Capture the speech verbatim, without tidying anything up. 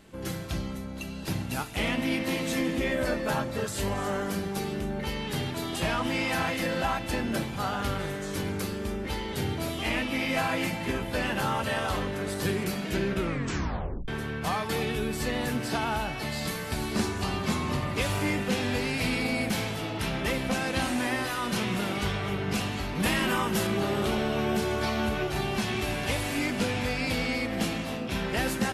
Now, Andy, did you hear about this one? Tell me, are you locked in the pond? Andy, are you goofing on Elvis too? Are we losing touch? If you believe they put a man on the moon, man on the moon.